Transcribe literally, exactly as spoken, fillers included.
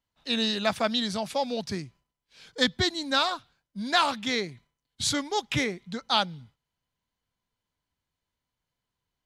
et les, la famille, les enfants montaient. Et Pénina narguait, se moquait de Anne.